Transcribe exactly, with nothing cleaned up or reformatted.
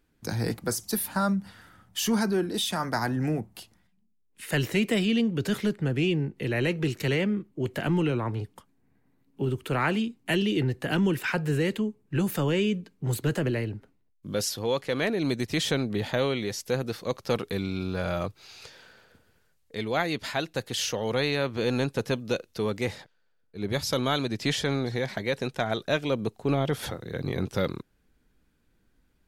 هيك، بس بتفهم شو هدول الاشياء عم بعلموك. فالثيتا هيلينج بتخلط ما بين العلاج بالكلام والتأمل العميق. ودكتور علي قال لي إن التأمل في حد ذاته له فوائد مثبتة بالعلم، بس هو كمان المديتيشن بيحاول يستهدف أكتر الوعي بحالتك الشعورية، بأن أنت تبدأ تواجهها. اللي بيحصل مع المديتيشن هي حاجات أنت على الأغلب بتكون عارفها، يعني أنت